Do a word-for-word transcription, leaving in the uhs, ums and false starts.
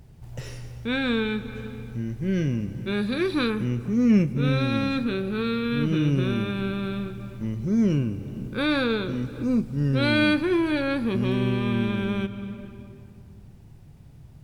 Mm. Mm-hmm. Mm-hmm. Mm-hmm. Mm-hmm. Mm-hmm. Mm-hmm.